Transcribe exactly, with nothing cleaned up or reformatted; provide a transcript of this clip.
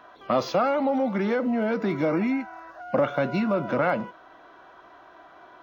По самому гребню этой горы проходила грань.